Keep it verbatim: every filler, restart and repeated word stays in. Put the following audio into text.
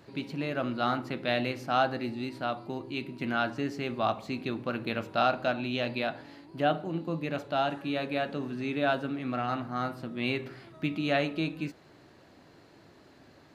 पिछले रमज़ान से पहले साद रिजवी साहब को एक जनाजे से वापसी के ऊपर गिरफ़्तार कर लिया गया। जब उनको गिरफ़्तार किया गया तो वज़ीर आज़म इमरान खान समेत पी टी आई के किस